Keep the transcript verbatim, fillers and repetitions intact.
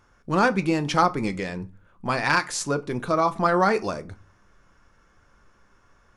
When I began chopping again, my axe slipped and cut off my right leg.